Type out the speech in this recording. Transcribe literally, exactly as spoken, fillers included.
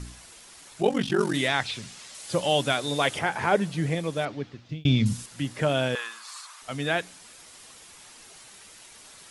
What was your reaction to all that? Like, how, how did you handle that with the team? Because, I mean, that